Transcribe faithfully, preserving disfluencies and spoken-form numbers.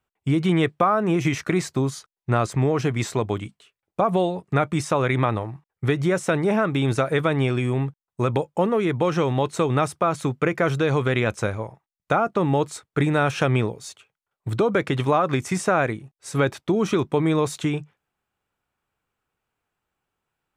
Jedine Pán Ježiš Kristus nás môže vyslobodiť. Pavol napísal Rimanom: Veď ja sa nehanbím za evanjelium, lebo ono je Božou mocou na spásu pre každého veriaceho. Táto moc prináša milosť. V dobe, keď vládli cisári, svet túžil po milosti